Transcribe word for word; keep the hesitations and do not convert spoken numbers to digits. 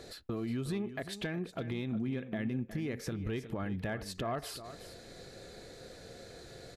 So using extend, again we are adding three axle breakpoint that starts